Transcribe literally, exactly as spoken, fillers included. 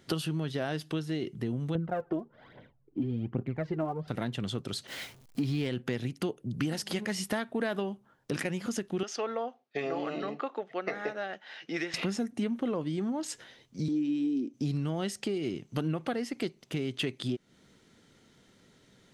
Nosotros fuimos ya después de, de un buen rato, y porque casi no vamos al rancho nosotros. Y el perrito, vieras que ya casi estaba curado. El canijo se curó solo, eh. no, nunca ocupó nada. Y después al tiempo lo vimos y, y no es que, no parece que, que chequeé